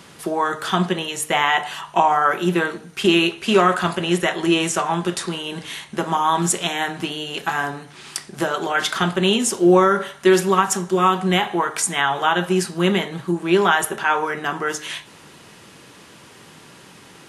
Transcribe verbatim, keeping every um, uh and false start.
for companies that are either P R companies that liaison between the moms and the um, the large companies, or there's lots of blog networks now. A lot of these women who realize the power in numbers